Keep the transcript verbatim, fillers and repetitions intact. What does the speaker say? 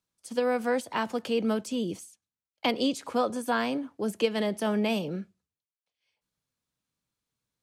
to the reverse applique motifs, and each quilt design was given its own name.